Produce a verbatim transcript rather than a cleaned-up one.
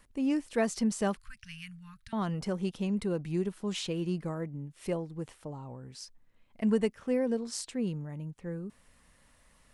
The youth dressed himself quickly and walked on until he came to a beautiful shady garden filled with flowers, and with a clear little stream running through.